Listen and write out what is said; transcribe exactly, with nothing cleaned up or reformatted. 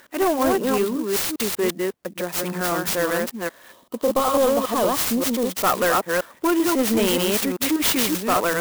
I don't want you, stupid, addressing her own servant. But the butler of the house, Mister Butler, what is his name? Mister Two Shoes Butler.